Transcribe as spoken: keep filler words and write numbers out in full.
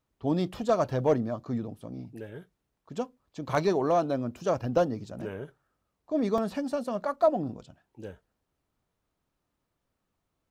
돈이 투자가 돼버리면 그 유동성이. 네. 그죠? 지금 가격이 올라간다는 건 투자가 된다는 얘기잖아요. 네. 그럼 이거는 생산성을 깎아먹는 거잖아요. 네.